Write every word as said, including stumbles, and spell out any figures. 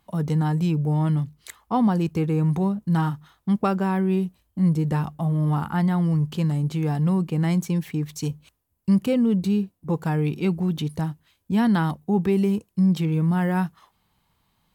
ọdịnala Igbo ọnụ. Ọ malitere mbụ na mpaghara ndịda ọwụwa anyanwụ nke Naịjirịa n'oge nineteen fifty. Nkenụdị bụkarị egwu jita, ya na obere njirimara